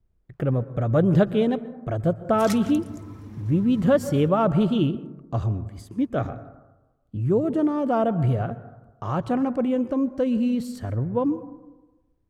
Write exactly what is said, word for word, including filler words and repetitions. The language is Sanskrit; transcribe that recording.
क्रमप्रबन्धकेन प्रदत्ताभिः विविधसेवाभिः अहं विस्मितः। योजनादारभ्य आचरणपर्यन्तं तैः सर्वं